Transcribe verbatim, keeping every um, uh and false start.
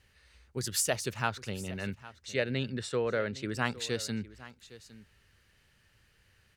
was obsessed with house cleaning, and she had an eating disorder, and she was anxious, and